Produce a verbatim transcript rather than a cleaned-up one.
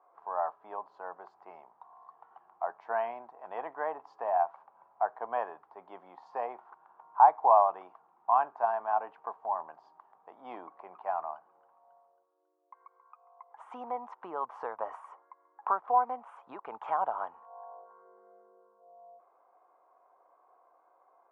for our field service team. Our trained and integrated staff are committed to give you safe, high-quality, on-time outage performance that you can count on. Siemens Field Service. Performance you can count on.